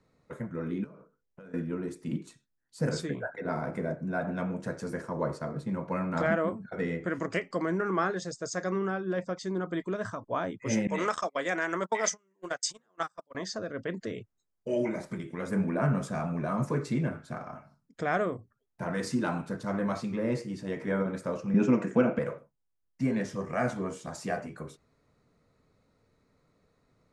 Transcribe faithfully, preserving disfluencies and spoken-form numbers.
Por ejemplo, Lilo, lo de Lilo y Stitch, se respeta Sí, que la, que la, la- la muchacha es de Hawái, ¿sabes? Y no ponen una claro. película de... Pero porque, como es normal, o sea, estás sacando una live action de una película de Hawái. Pues pon una en- hawaiana, no me pongas un- una china, una japonesa de repente. o las películas de Mulan, o sea, Mulan fue China, o sea, Claro, tal vez si la muchacha hable más inglés y se haya criado en Estados Unidos o lo que fuera, pero tiene esos rasgos asiáticos.